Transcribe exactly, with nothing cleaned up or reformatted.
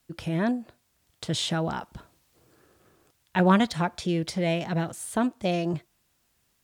you can to show up. I want to talk to you today about something